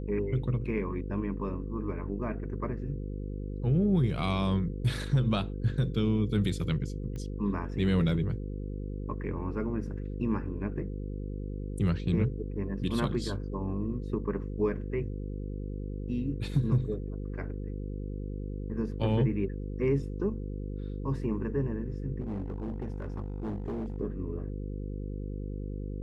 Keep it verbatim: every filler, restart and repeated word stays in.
De eh, acuerdo. que hoy también podemos volver a jugar. ¿Qué te parece? Uy, um, va, tú te empieza, te empieza, te empieza. Va, sí. Dime una, dime. Ok, vamos a comenzar. Imagínate Imagino. que tienes una Visualizo. picazón súper fuerte y no puedes rascarte. Entonces, O, ¿preferirías esto o siempre tener ese sentimiento como que estás a punto de estornudar?